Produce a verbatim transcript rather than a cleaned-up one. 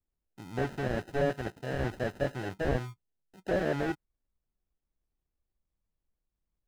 Looking at a trap and a parent, that's definitely good. Okay, maybe.